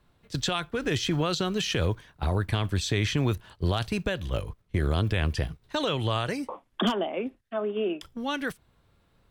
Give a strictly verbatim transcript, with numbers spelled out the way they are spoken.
To talk with us, she was on the show, our conversation with Lottie Bedlow here on Downtown. Hello, Lottie. Hello. How are you? Wonderful.